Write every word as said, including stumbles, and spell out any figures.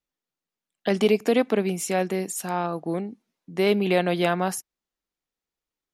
El Directorio Provincial de Sahagún, de Emiliano Llamas.